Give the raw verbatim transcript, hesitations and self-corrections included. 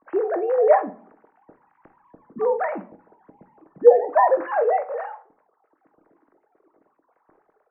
คิดวันนี้หรือยังรู้ไหมเรื่องการเป็นข้าวใหญ่แล้ว